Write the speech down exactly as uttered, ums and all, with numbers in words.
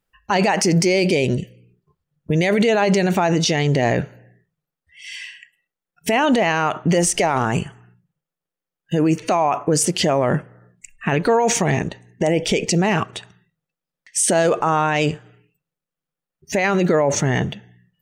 I got to digging. We never did identify the Jane Doe. Found out this guy, who we thought was the killer, had a girlfriend that had kicked him out. So I found the girlfriend.